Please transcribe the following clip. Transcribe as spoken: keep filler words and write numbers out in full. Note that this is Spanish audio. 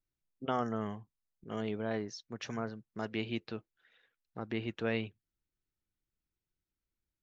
No, no, no, Ibra es mucho más, más viejito, más viejito ahí.